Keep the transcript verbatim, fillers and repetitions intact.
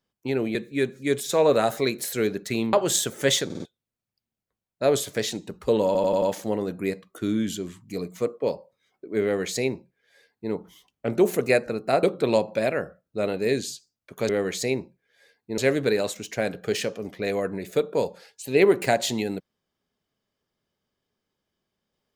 You know, you you you had solid athletes through the team. That was sufficient. That was sufficient to pull off one of the great coups of Gaelic football that we've ever seen. You know, and don't forget that that looked a lot better than it is because we've ever seen. You know, everybody else was trying to push up and play ordinary football, so they were catching you in the